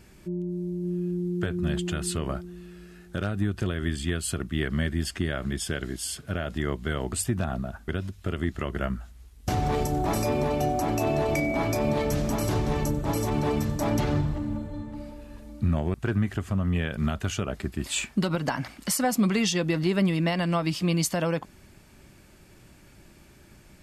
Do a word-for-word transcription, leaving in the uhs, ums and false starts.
petnaest časova. Radio Televizija Srbije, medijski javni servis, Radio Beograd, dana, grad, prvi program. Novo, pred mikrofonom je Nataša Raketić. Dobar dan. Sve smo bliži objavljivanju imena novih ministara u Republike